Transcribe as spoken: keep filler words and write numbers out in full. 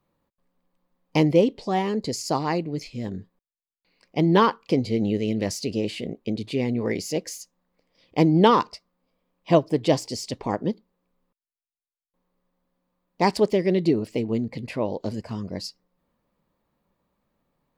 And they planned to side with him and not continue the investigation into January sixth and not help the Justice Department. That's what they're going to do if they win control of the Congress.